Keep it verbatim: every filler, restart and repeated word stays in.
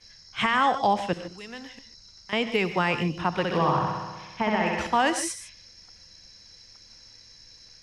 how often women who made their way in public life had a close